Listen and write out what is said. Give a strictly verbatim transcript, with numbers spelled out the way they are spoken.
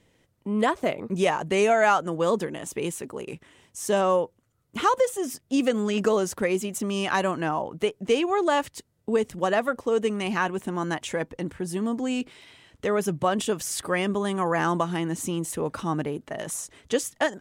nothing. Yeah, they are out in the wilderness, basically. So how this is even legal is crazy to me. I don't know. They they were left with whatever clothing they had with them on that trip, and presumably there was a bunch of scrambling around behind the scenes to accommodate this. Just uh,